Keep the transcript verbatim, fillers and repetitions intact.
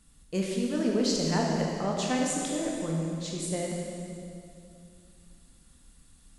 "If you really wish to have it, I'll try to secure it for you," she said.